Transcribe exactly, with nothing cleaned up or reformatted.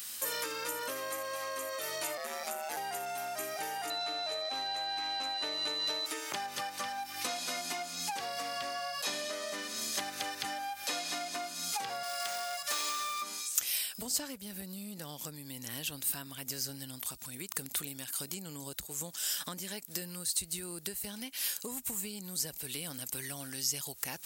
Bonsoir et bienvenue dans Remue Ménage, Ondes Femmes, Radio Zone quatre-vingt-treize point huit. Comme tous les mercredis, nous nous retrouvons en direct de nos studios de Ferney, où vous pouvez nous appeler en appelant le zéro quatre